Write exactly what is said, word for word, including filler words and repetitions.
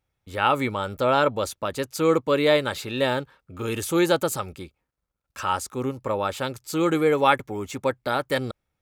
ह्या विमानतळार बसपाचे चड पर्याय नाशिल्ल्यान गैरसोय जाता सामकी, खास करून प्रवाशांक चड वेळ वाट पळोवची पडटा तेन्ना.